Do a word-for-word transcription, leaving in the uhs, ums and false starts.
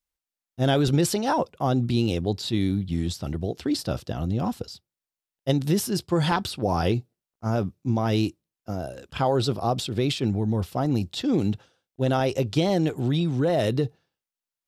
And I was missing out on being able to use Thunderbolt three stuff down in the office. And this is perhaps why uh, my uh, powers of observation were more finely tuned when I again reread